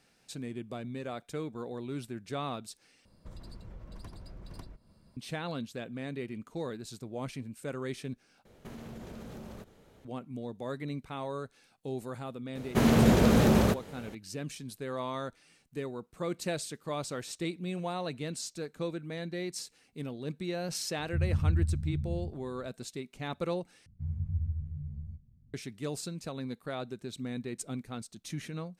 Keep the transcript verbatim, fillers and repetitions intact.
vaccinated by mid-October or lose their jobs. Challenge that mandate in court. This is the Washington Federation. Want more bargaining power over how the mandate is, what kind of exemptions there are. There were protests across our state, meanwhile, against uh, COVID mandates. In Olympia, Saturday, hundreds of people were at the state capitol. Patricia Gilson telling the crowd that this mandate's unconstitutional.